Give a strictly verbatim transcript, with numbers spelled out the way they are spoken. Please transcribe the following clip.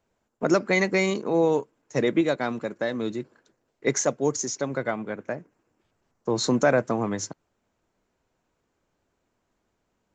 मतलब कहीं ना कहीं वो थेरेपी का काम करता है म्यूजिक, एक सपोर्ट सिस्टम का काम करता है। तो सुनता रहता हूँ हमेशा।